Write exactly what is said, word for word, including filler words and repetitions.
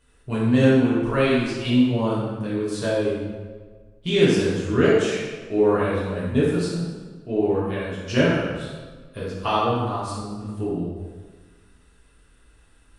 When men would praise anyone, they would say, "He is as rich or as magnificent or as generous as Abu Hassan the Fool."